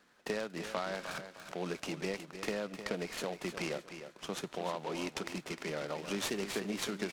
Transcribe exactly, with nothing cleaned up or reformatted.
T E R, et faire pour le Québec, T E R, connexion T P un. Ça, c'est pour envoyer toutes les T P un. Donc, j'ai sélectionné ceux que